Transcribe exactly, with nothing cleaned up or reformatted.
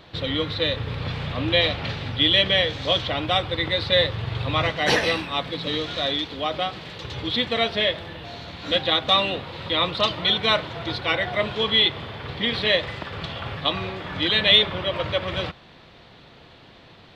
सहयोग से हमने जिले में बहुत शानदार तरीके से हमारा कार्यक्रम आपके सहयोग से आयोजित हुआ था। उसी तरह से मैं चाहता हूं कि हम सब मिलकर इस कार्यक्रम को भी फिर से हम जिले नहीं पूरे मध्य प्रदेश